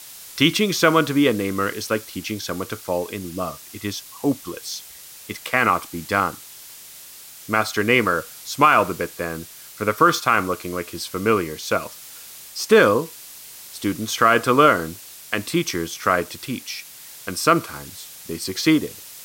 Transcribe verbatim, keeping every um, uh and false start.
Teaching someone to be a namer is like teaching someone to fall in love. It is hopeless. It cannot be done. Master Namer smiled a bit then, for the first time looking like his familiar self. Still, students tried to learn, and teachers tried to teach, and sometimes they succeeded.